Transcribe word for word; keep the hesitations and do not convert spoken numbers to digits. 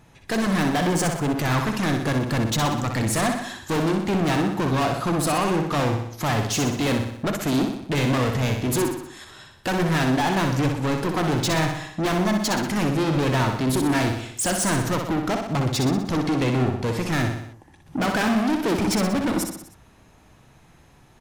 Các ngân hàng đã đưa ra khuyến cáo khách hàng cần cẩn trọng và cảnh giác với những tin nhắn cuộc gọi không rõ yêu cầu phải chuyển tiền mất phí để mở thẻ tín dụng. Các ngân hàng đã làm việc với cơ quan điều tra nhằm ngăn chặn các hành vi lừa đảo tín dụng này, sẵn sàng phối hợp cung cấp bằng chứng thông tin đầy đủ tới khách hàng. Báo cáo mới nhất về thị trường bất động sản